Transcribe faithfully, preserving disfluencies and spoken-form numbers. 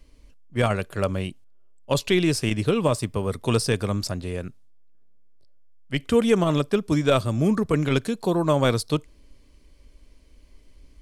வியாழக்கிழமை. ஆஸ்திரேலிய செய்திகள் வாசிப்பவர் குலசேகரம் சஞ்சயன். விக்டோரியா மாநிலத்தில் புதிதாக மூன்று பெண்களுக்கு கொரோனா வைரஸ் தொற்று